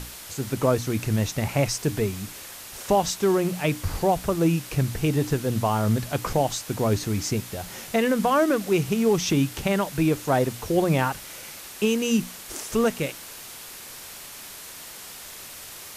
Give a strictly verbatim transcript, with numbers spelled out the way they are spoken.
of the Grocery Commissioner has to be fostering a properly competitive environment across the grocery sector, and an environment where he or she cannot be afraid of calling out any flicker,